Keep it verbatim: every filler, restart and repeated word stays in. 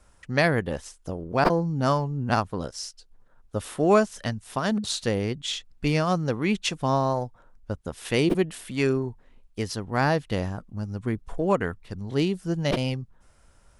Meredith, the well-known novelist. The fourth and final stage, beyond the reach of all but the favored few, is arrived at when the reporter can leave the name